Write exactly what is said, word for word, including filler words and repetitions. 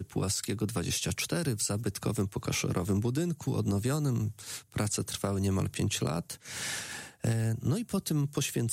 Płaskiego dwadzieścia cztery w zabytkowym, pokaszerowym budynku, odnowionym. Prace trwały niemal pięć lat. No i po tym poświęceniu